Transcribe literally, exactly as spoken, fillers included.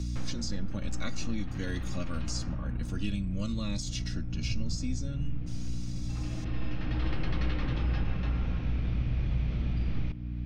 standpoint, it's actually very clever and smart. If we're getting one last traditional season,